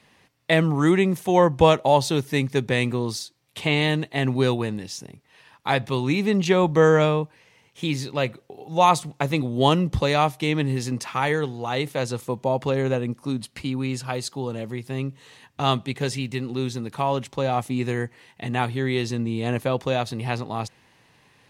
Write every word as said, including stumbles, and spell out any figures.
am rooting for, but also think the Bengals can and will win this thing. I believe in Joe Burrow. He's like lost, I think, one playoff game in his entire life as a football player. That includes Pee-wees, high school, and everything, um, because he didn't lose in the college playoff either. And now here he is in the N F L playoffs, and he hasn't lost.